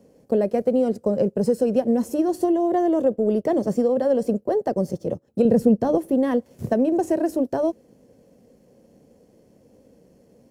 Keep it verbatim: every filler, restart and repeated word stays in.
con la que ha tenido el, el proceso hoy día no ha sido solo obra de los republicanos, ha sido obra de los cincuenta consejeros. Y el resultado final también va a ser resultado